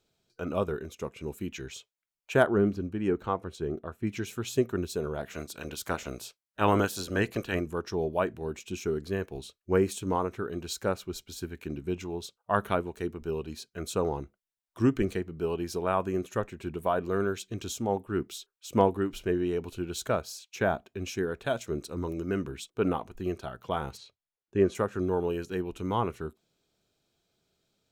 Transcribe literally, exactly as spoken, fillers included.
and other instructional features. Chat rooms and video conferencing are features for synchronous interactions and discussions. L M Ss may contain virtual whiteboards to show examples, ways to monitor and discuss with specific individuals, archival capabilities, and so on. Grouping capabilities allow the instructor to divide learners into small groups. Small groups may be able to discuss, chat, and share attachments among the members, but not with the entire class. The instructor normally is able to monitor